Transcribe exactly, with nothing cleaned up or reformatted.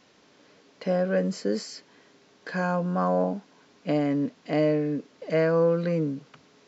Terrence Carma and Allean